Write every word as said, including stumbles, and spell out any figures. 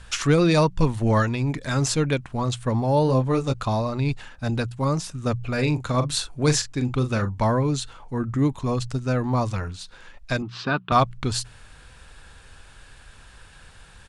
Shrill yelp of warning answered at once from all over the colony, and at once the playing cubs whisked into their burrows or drew close to their mothers, and set up to